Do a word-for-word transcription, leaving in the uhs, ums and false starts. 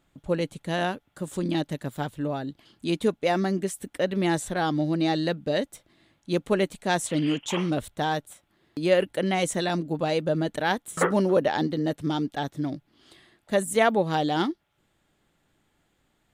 ፖለቲካ ክፉኛ ተከፋፍለዋል። የኢትዮጵያ መንግስት ቅድሚያ ስራ መሆን ያለበት የፖለቲካ እስረኞችን መፍታት፣ የእርቅና የሰላም ጉባኤ በመጥራት ህዝቡን ወደ አንድነት ማምጣት ነው። ከዚያ በኋላ